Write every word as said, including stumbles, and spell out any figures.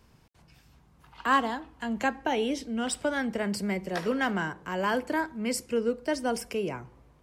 Ara, en cap país no es poden transmetre d'una mà a l'altra més productes dels que hi ha.